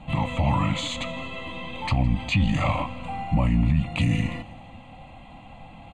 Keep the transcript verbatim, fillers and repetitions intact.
The Forest, Tontia, Mainlique.